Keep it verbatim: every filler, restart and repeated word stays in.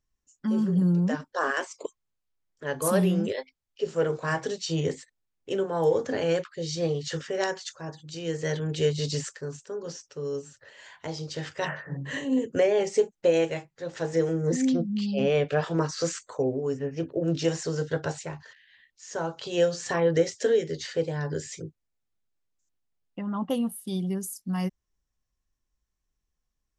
Teve Uhum. da Páscoa, Sim. agorinha, que foram quatro dias. E numa outra época, gente, um feriado de quatro dias era um dia de descanso tão gostoso. A gente ia ficar, né, você pega pra fazer um Uhum. skincare, pra arrumar suas coisas, e um dia você usa pra passear. Só que eu saio destruída de feriado, assim. Eu não tenho filhos, mas